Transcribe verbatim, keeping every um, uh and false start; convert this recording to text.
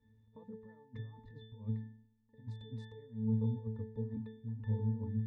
Father Brown dropped his book and stood staring with a look of blank mental ruin.